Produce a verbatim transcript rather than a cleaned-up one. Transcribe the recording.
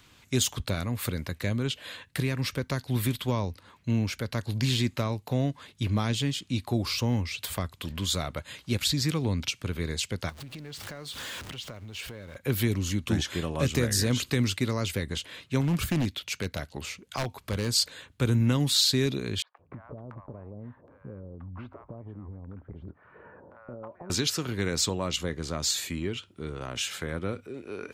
Executaram, frente a câmaras, criar um espetáculo virtual, um espetáculo digital com imagens e com os sons, de facto, do ABBA. E é preciso ir a Londres para ver esse espetáculo. E aqui, neste caso, para estar na esfera a ver os YouTube até dezembro, temos que ir a Las Vegas. E é um número finito de espetáculos. Algo que parece para não ser esticado para além do que estava originalmente previsto. Mas este regresso ao Las Vegas à Sphere, à esfera,